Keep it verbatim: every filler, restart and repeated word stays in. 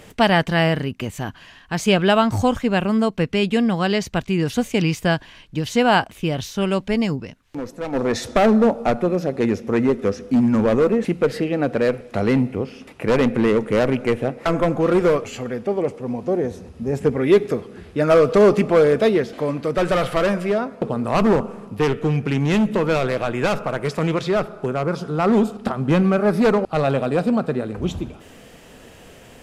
para atraer riqueza. Así hablaban Jorge Ibarrondo, P P, Jon Nogales, Partido Socialista, Joseba Ziarsolo, P N V. Mostramos respaldo a todos aquellos proyectos innovadores que persiguen atraer talentos, crear empleo, crear riqueza. Han concurrido sobre todo los promotores de este proyecto y han dado todo tipo de detalles con total transparencia. Cuando hablo del cumplimiento de la legalidad para que esta universidad pueda ver la luz, también me refiero a la legalidad en materia lingüística.